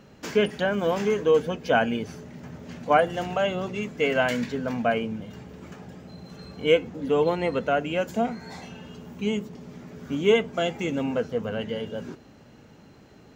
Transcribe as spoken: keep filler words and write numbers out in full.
के टर्न होंगे दो सौ चालीस। कॉइल लंबाई होगी तेरह इंच लंबाई में। एक लोगों ने बता दिया था कि ये पैंतीस नंबर से भरा जाएगा।